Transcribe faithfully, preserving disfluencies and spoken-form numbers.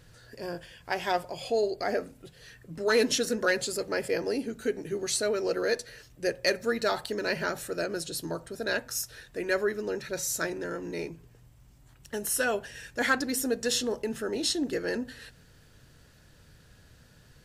Uh, I have a whole, I have branches and branches of my family who couldn't, who were so illiterate that every document I have for them is just marked with an X. They never even learned how to sign their own name. And so there had to be some additional information given